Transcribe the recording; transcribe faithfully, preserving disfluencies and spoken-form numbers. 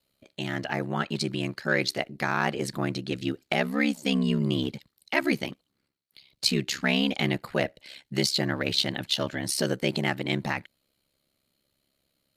And I want you to be encouraged that God is going to give you everything you need, everything, to train and equip this generation of children so that they can have an impact.